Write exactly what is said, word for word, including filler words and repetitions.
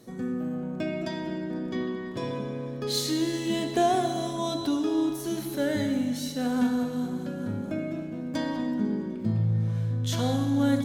十月的我独自飞翔，窗外